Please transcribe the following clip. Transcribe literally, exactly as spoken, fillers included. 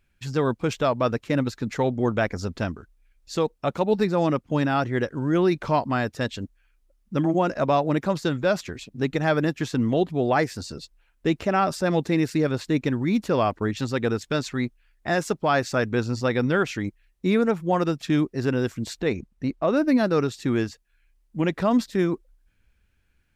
that were pushed out by the Cannabis Control Board back in September. So a couple of things I want to point out here that really caught my attention. Number one, about when it comes to investors, they can have an interest in multiple licenses. They cannot simultaneously have a stake in retail operations like a dispensary and a supply side business like a nursery, even if one of the two is in a different state. The other thing I noticed too is when it comes to